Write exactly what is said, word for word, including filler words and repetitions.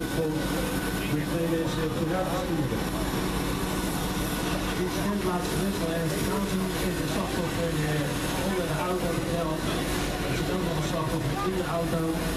tweeduizend achttien. Dit stemlaatste wissel en Fransen is de slachtoffer onder de auto verteld. Er zit ook nog een slachtoffer in de auto.